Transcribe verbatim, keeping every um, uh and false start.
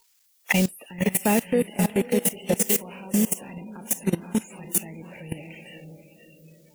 Einst angezweifelt entwickelt sich das Vorhaben zu einem absoluten Vorzeigeprojekt.